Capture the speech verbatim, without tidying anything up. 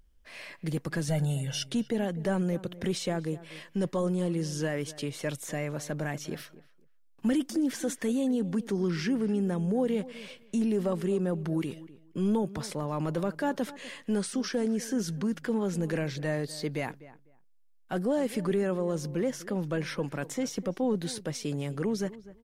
где показания ее шкипера, данные под присягой, наполняли завистью сердца его собратьев. Моряки не в состоянии быть лживыми на море или во время бури, но, по словам адвокатов, на суше они с избытком вознаграждают себя. Аглая фигурировала с блеском в большом процессе по поводу спасения груза